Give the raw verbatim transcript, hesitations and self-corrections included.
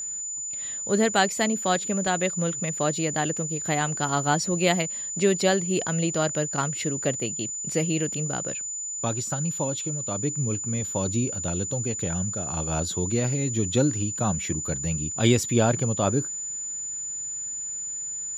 उधर पाकिस्तानी फौज के मुताबिक मुल्क में फौजी अदालतों के क़याम का आगाज़ हो गया है, जो जल्द ही अमली तौर पर काम शुरू कर देगी। ज़हीरुद्दीन बाबर। पाकिस्तानी फौज के मुताबिक मुल्क में फौजी अदालतों के क़याम का आगाज़ हो गया है, जो जल्द ही काम शुरू कर देंगी। आई एस पी आर के मुताबिक